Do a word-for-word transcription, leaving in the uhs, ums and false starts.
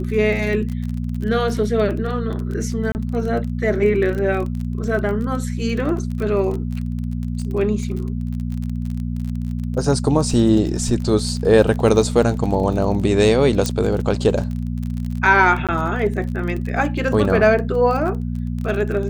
fiel. No, eso se va, no, no, es una cosa terrible, o sea, o sea, dan unos giros, pero es buenísimo. O sea, es como si, si tus eh, recuerdos fueran como una, un video y los puede ver cualquiera. Ajá, exactamente. Ay, ¿quieres Uy, volver no. a ver tu boda? Para retroceder